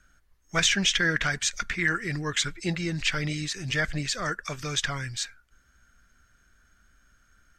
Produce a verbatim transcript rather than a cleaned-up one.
Western stereotypes appear in works of Indian, Chinese, and Japanese art of those times.